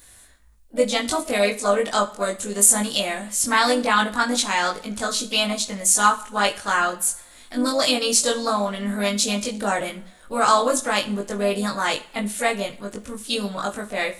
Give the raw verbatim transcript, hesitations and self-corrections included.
The gentle fairy floated upward through the sunny air, smiling down upon the child until she vanished in the soft white clouds, and little Annie stood alone in her enchanted garden, where all was brightened with the radiant light and fragrant with the perfume of her fairy